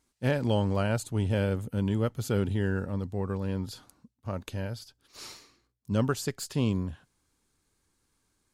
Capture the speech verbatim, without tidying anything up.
At long last, we have a new episode here on the Borderlands podcast. Number sixteen.